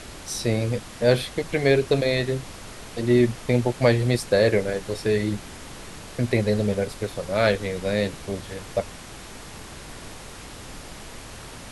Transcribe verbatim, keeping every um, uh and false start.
Sim, eu acho que o primeiro também ele, ele tem um pouco mais de mistério, né? Você ir entendendo melhor os personagens, né? Tipo, de, tá,